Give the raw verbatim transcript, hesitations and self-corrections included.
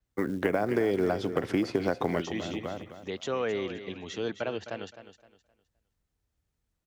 grande la superficie, o sea, como el Sí, como el sí. lugar. De hecho, el, el Museo del Prado está en